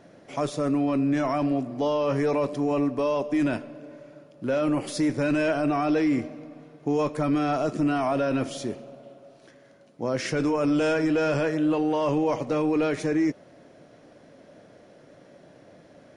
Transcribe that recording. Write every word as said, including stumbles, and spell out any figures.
حسن والنعم الظاهرة والباطنة لا نحصي ثناء عليه هو كما أثنى على نفسه. وأشهد أن لا إله إلا الله وحده لا شريك